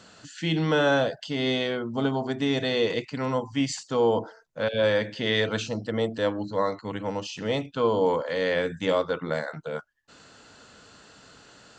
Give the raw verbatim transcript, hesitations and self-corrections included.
Film che volevo vedere e che non ho visto, eh, che recentemente ha avuto anche un riconoscimento, è The Otherland.